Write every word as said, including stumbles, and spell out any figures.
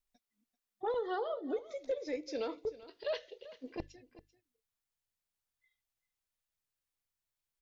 Aham, muito inteligente, não? Nunca tinha.